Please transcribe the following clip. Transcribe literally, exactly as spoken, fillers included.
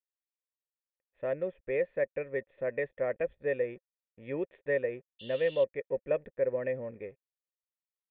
ਸਾਨੂੰ space sector ਵਿੱਚ ਸਾਡੇ ਸਟਾਰਟਅਪਸ ਦੇ ਲਈ, ਯੂਥਸ ਦੇ ਲਈ ਨਵੇਂ ਮੌਕੇ ਉਪਲਬਧ ਕਰਵਾਉਣੇ ਹੋਣਗੇ।